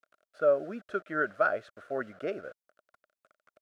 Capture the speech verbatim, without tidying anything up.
So we took your advice before you gave it.